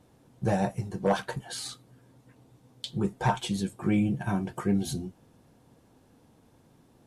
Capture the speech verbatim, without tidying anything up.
there in the blackness, with patches of green and crimson.